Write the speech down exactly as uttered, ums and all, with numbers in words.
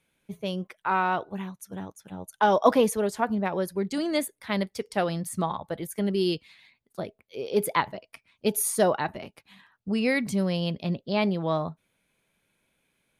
I think, uh, what else? What else? What else? Oh, okay. So what I was talking about was we're doing this kind of tiptoeing small, but it's going to be like, it's epic. It's so epic. We are doing an annual